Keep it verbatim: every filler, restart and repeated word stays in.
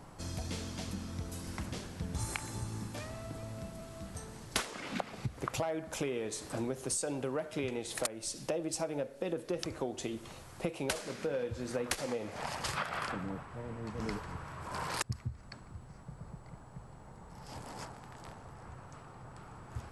The cloud clears, and with the sun directly in his face, David's having a bit of difficulty picking up the birds as they come in.